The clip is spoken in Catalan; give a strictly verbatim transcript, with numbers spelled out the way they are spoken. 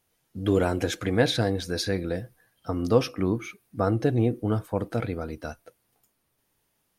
Durant els primers anys de segle ambdós clubs van tenir una forta rivalitat.